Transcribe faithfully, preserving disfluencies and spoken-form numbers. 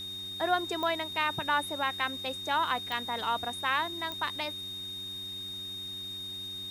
รวมจะมวยนังกาพดอเสวากรรมเตจออาจการแต่ละอประสานนังปะเด